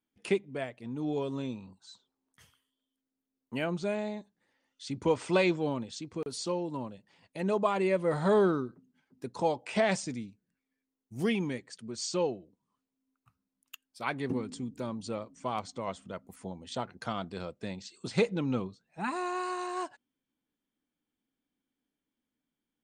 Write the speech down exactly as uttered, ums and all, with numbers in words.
Kickback in New Orleans. You know what I'm saying? She put flavor on it. She put soul on it. And nobody ever heard the Caucasity remixed with soul. So I give her a two thumbs up, five stars for that performance. Chaka Khan did her thing. She was hitting them notes. Ah.